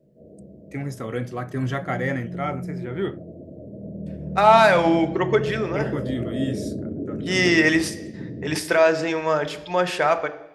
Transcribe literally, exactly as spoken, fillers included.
Tem um restaurante lá que tem um jacaré na entrada, não sei se você já viu. Ah, é o Crocodilo, né? Crocodilo, isso, cara. Então, Que eles, eles trazem uma, tipo, uma chapa